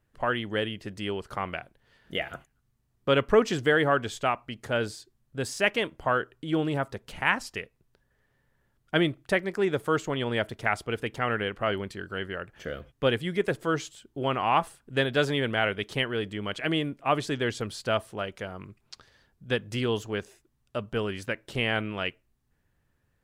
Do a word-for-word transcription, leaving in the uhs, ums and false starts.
party ready to deal with combat. Yeah. But approach is very hard to stop because the second part, you only have to cast it. I mean, technically, the first one you only have to cast, but if they countered it, it probably went to your graveyard. True. But if you get the first one off, then it doesn't even matter. They can't really do much. I mean, obviously, there's some stuff like um, that deals with abilities that can, like,